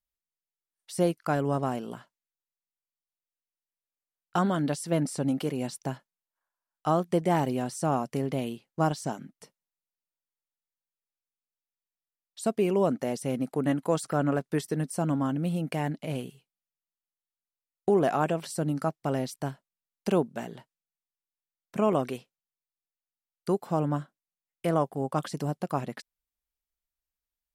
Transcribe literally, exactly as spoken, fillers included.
Seikkailua vailla. Amanda Svenssonin kirjasta Allt det där jag sa till dig var sant. Sopii luonteeseeni, kun en koskaan ole pystynyt sanomaan mihinkään ei. Ulle Adolfssonin kappaleesta Trubbel. Prologi. Tukholma, elokuu kaksituhattakahdeksan.